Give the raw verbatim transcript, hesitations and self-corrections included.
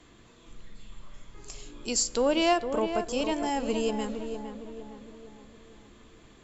история про потерянное время